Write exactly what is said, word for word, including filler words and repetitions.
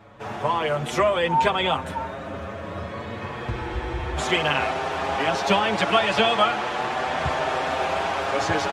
Bayern throw-in coming up. Now. He has time to play it over. This is